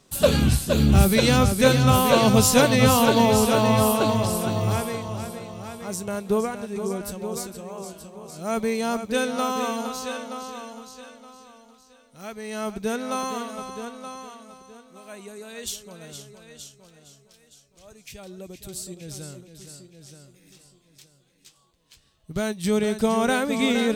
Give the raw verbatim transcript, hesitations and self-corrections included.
ابي عبد الله حسین یا مولا از من دو بند دیگه التماس ابي عبد الله ابي عبد الله یا عشق کنه باری که الله به تو سینه زن من جوری کارم گیر